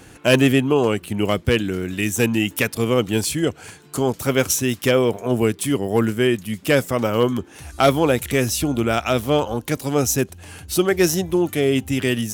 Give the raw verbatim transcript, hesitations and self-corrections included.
Un événement qui nous rappelle les années quatre-vingts, bien sûr, quand traverser Cahors en voiture relevait du Capharnaüm avant la création de la A vingt en quatre-vingt-sept. Ce magazine donc a été réalisé